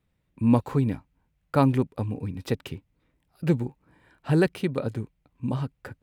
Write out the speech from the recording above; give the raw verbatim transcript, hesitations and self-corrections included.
ꯃꯈꯣꯏꯅ ꯀꯥꯡꯂꯨꯞ ꯑꯃ ꯑꯣꯏꯅ ꯆꯠꯈꯤ ꯑꯗꯨꯕꯨ ꯍꯜꯂꯛꯈꯤꯕ ꯑꯗꯨ ꯃꯍꯥꯛ ꯈꯛꯇ꯫